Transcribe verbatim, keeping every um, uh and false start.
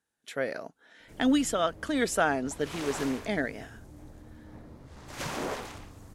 trail, and we saw clear signs that he was in the area.